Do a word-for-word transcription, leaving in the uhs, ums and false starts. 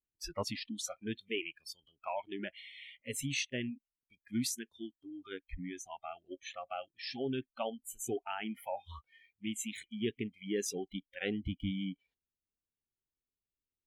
Das ist die Aussage nicht weniger, sondern gar nicht mehr. Es ist dann in gewissen Kulturen, Gemüseanbau, Obstanbau, schon nicht ganz so einfach, wie sich irgendwie so die trendige